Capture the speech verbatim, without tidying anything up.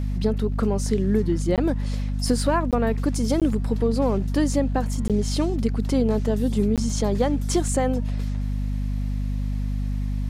bientôt commencer le deuxième. Ce soir, dans la quotidienne, nous vous proposons en deuxième partie d'émission d'écouter une interview du musicien Yann Tiersen.